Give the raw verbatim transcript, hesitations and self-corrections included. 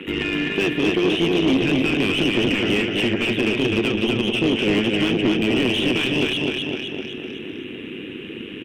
在佛州西东林滩发表授权感言，请拜送共和党总统候选人川普连任失败后。